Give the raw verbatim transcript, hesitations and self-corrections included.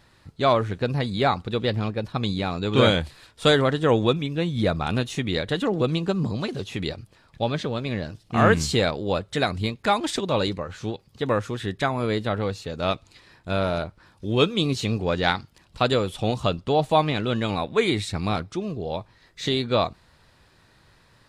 要是跟他一样，不就变成了跟他们一样了，对不对？对。所以说，这就是文明跟野蛮的区别，这就是文明跟蒙昧的区别。我们是文明人，而且我这两天刚收到了一本书，嗯、这本书是张维为教授写的，呃，文明型国家，他就从很多方面论证了为什么中国是一个